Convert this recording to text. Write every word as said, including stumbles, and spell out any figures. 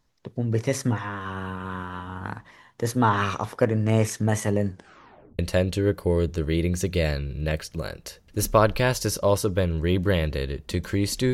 تكون بتسمع تسمع أفكار الناس مثلا. Intend to record the readings again next Lent. This podcast has also been rebranded to Christu